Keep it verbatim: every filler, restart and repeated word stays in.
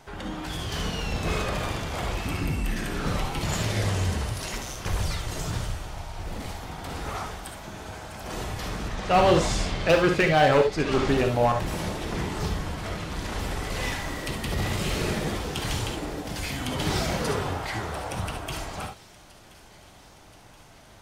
That was everything I hoped it would be and more.